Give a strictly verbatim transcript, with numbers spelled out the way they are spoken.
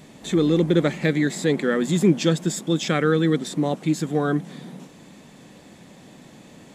To a little bit of a heavier sinker. I was using just a split shot earlier with a small piece of worm.